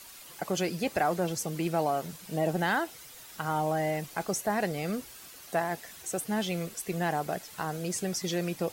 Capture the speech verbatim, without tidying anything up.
Akože je pravda, že som bývala nervná, ale ako stárnem, tak sa snažím s tým narábať. A myslím si, že mi to